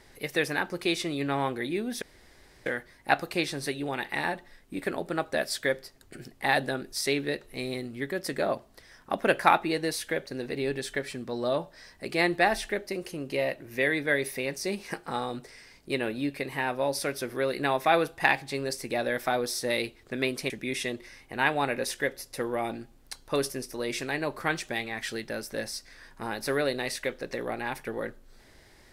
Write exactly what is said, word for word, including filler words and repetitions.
If there's an application you no longer use or applications that you want to add, you can open up that script, add them, save it, and you're good to go. I'll put a copy of this script in the video description below. Again, bash scripting can get very, very fancy. Um, you know, you can have all sorts of really... Now, if I was packaging this together, if I was, say, the maintain distribution, and I wanted a script to run post-installation, I know Crunchbang actually does this. Uh, it's a really nice script that they run afterward.